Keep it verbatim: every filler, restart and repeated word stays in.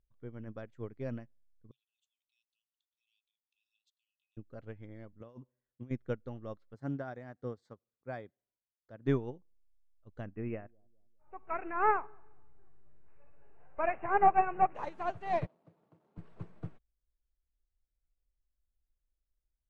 फिर मैंने बाहर छोड़ के आना है, तो क्यों कर रहे हैं ब्लॉग। उम्मीद करता हूँ ब्लॉग्स पसंद आ रहे हैं, तो सब्सक्राइब कर दो और कर दो यार, तो करना। परेशान हो गए हम लोग ढाई साल से।